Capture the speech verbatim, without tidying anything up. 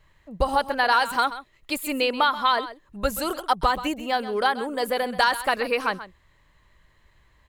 ਬਹੁਤ ਨਾਰਾਜ਼ ਹਾਂ ਕੀ ਸਿਨੇਮਾ ਹਾਲ ਬਜ਼ੁਰਗ ਆਬਾਦੀ ਦੀਆਂ ਲੋੜਾਂ ਨੂੰ ਨਜ਼ਰਅੰਦਾਜ਼ ਕਰ ਰਹੇ ਹਨ।